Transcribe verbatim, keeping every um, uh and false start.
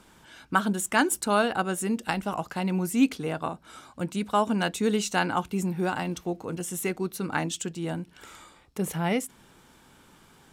machen das ganz toll, aber sind einfach auch keine Musiklehrer. Und die brauchen natürlich dann auch diesen Höreindruck und das ist sehr gut zum Einstudieren. Das heißt,